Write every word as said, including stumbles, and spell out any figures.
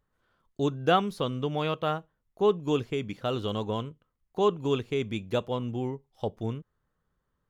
উদ্দাম ছন্দোময়তা কত গল সেই বিশাল জনগণ কত গল সেই বিজ্ঞাপনবোৰ সপোন